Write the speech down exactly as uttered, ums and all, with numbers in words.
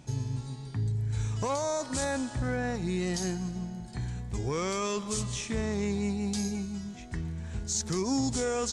Old men praying the world will change. Schoolgirls